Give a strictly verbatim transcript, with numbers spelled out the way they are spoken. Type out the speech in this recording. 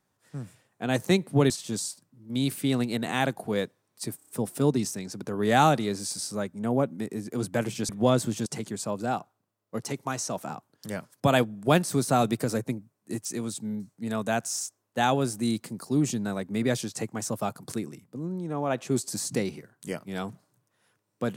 Hmm. And I think what it's just me feeling inadequate to fulfill these things. But the reality is, it's just like, you know what? It, it was better to just was, was just take yourselves out or take myself out. Yeah. But I went suicidal because I think it's, it was, you know, that's, that was the conclusion that like, maybe I should just take myself out completely. But you know what? I chose to stay here. Yeah. You know? But